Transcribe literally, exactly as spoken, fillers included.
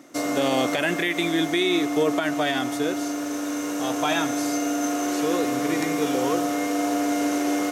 the current rating will be four point five amperes, uh, five amps. So increasing the load.